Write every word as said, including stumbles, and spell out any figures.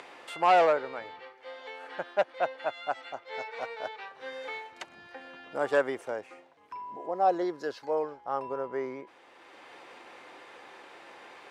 Smile out at me. Nice heavy fish. When I leave this world, I'm going to be